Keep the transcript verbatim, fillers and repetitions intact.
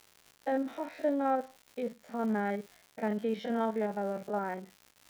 Ym mhollyngodd i'r tonnau gan geisio nofio fel o'r blaen.